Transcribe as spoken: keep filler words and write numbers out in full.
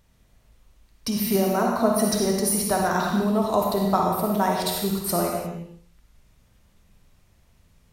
Die Firma konzentrierte sich danach nur noch auf den Bau von Leichtflugzeugen.